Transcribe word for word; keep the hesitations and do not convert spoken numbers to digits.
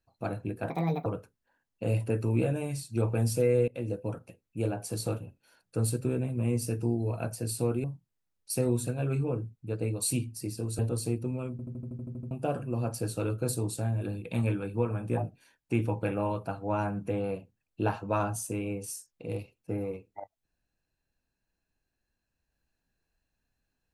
para explicarte el deporte. Este, tú vienes, yo pensé el deporte y el accesorio. Entonces tú vienes y me dices, ¿tu accesorio se usa en el béisbol? Yo te digo, sí, sí se usa. Entonces tú me vas a preguntar los accesorios que se usan en el, en el béisbol, ¿me entiendes? Tipo pelotas, guantes, las bases, este,